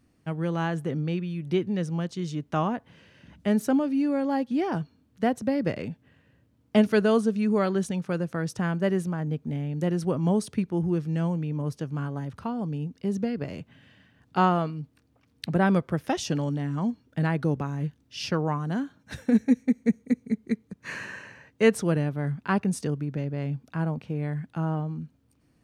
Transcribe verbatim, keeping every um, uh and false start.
I realized that maybe you didn't as much as you thought. And some of you are like, yeah, that's Bebe. And for those of you who are listening for the first time, that is my nickname. That is what most people who have known me most of my life call me, is Bebe. Um, but I'm a professional now, and I go by Sharana. It's whatever. I can still be Bebe. I don't care. Um,